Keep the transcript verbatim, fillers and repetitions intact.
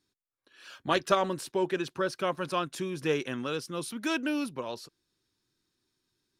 Mike Tomlin spoke at his press conference on Tuesday and let us know some good news, but also